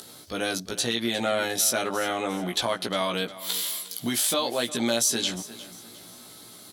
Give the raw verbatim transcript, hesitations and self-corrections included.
But as Batavia and I sat around and we talked about it, we felt like the message